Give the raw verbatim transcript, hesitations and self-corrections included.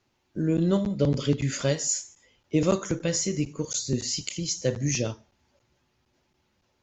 Le nom d'André Dufraisse évoque le passé des courses cyclistes à Bugeat.